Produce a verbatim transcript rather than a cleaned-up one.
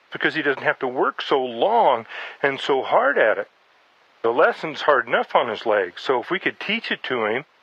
because he doesn't have to work so long and so hard at it. The lesson's hard enough on his legs, so if we could teach it to him,